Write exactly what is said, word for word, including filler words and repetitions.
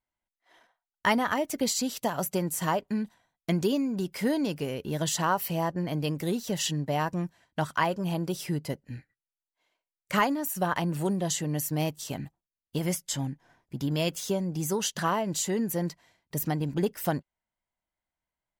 Eine alte Geschichte aus den Zeiten, in denen die Könige ihre Schafherden in den griechischen Bergen noch eigenhändig hüteten. Keines war ein wunderschönes Mädchen. Ihr wisst schon, wie die Mädchen, die so strahlend schön sind, dass man den Blick von